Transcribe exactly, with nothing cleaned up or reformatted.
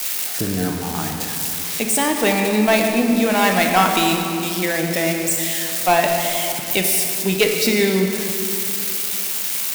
It's in their mind. Exactly. I mean, we might, you and I might not be, be hearing things, but if we get to